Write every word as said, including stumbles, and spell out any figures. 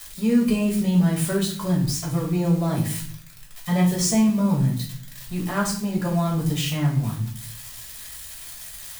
You gave me my first glimpse of a real life, and at the same moment, you asked me to go on with a sham one.